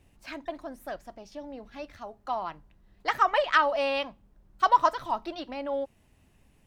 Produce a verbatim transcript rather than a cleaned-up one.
ฉันเป็นคนเสิร์ฟสเปเชียลมิลให้เขาก่อนและเขาไม่เอาเองเขาบอกเขาจะขอกินอีกเมนู